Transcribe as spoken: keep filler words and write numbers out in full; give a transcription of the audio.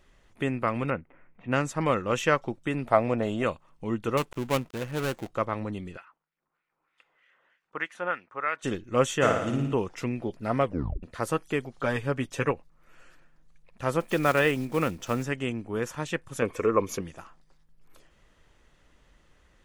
국빈 방문은 지난 삼월 러시아 국빈 방문에 이어 올 들어 두 번째 해외 국가 방문입니다. 브릭스는 브라질, 러시아, 인도, 중국, 남아공 다섯 개 국가의 협의체로 다섯 개 나라의 인구는 전 세계 인구의 사십 퍼센트를 넘습니다.